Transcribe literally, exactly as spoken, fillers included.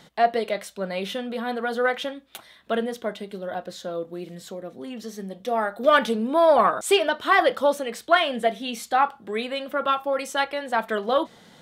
epic explanation behind the resurrection, but in this particular episode, Whedon sort of leaves us in the dark, wanting more! See, in the pilot, Coulson explains that he stopped breathing for about forty seconds after Loki